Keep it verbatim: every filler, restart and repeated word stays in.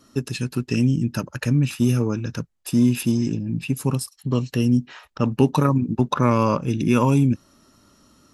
التشتت تاني، انت ابقى اكمل فيها ولا طب في في يعني في فرص افضل تاني؟ طب بكره بكره الاي اي